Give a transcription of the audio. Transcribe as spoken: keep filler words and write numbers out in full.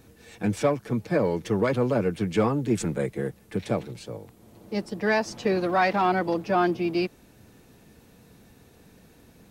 and felt compelled to write a letter to John Diefenbaker to tell him so. It's addressed to the Right Honorable John G. Diefenbaker.